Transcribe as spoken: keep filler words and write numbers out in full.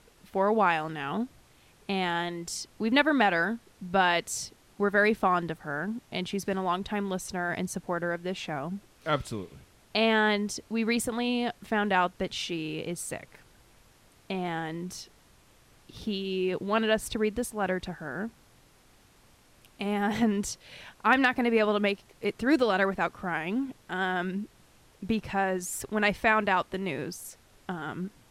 for a while now, and we've never met her, but we're very fond of her, and she's been a longtime listener and supporter of this show. Absolutely. And we recently found out that she is sick, and he wanted us to read this letter to her, and I'm not going to be able to make it through the letter without crying, um, because when I found out the news, um,